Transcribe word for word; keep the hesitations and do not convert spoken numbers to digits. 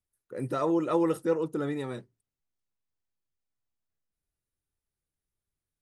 انت اول اول اختيار قلت لامين يامال.